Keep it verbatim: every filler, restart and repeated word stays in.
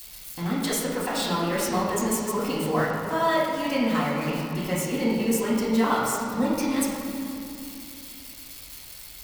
And I'm just the professional your small business was looking for. But you didn't hire me because you didn't use LinkedIn Jobs. LinkedIn has